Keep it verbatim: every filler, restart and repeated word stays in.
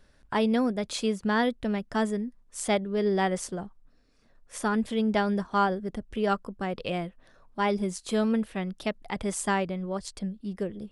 "I know that she is married to my cousin," said Will Ladislaw, sauntering down the hall with a preoccupied air, while his German friend kept at his side and watched him eagerly.